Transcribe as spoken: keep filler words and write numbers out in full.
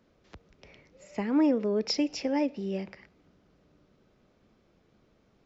самый лучший человек